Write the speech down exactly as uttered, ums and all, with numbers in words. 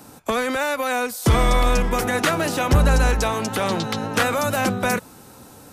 Hoy me voy al sol porque yo me llamo desde el downtown. Debo despertar.